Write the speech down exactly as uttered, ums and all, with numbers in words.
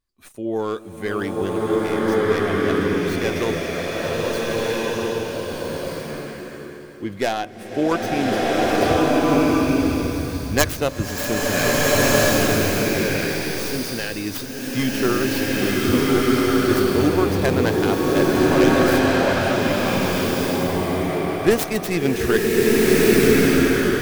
four very winnable games that they have scheduled. We've got four teams. Next up is the Cincinnati. Cincinnati's future is over ten and a half at minus. This gets even trickier.